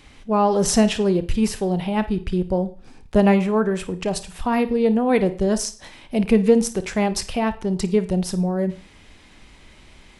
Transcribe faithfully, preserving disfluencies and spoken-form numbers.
While essentially a peaceful and happy people, the Nyjorders were justifiably annoyed at this and convinced the tramp's captain to give them some more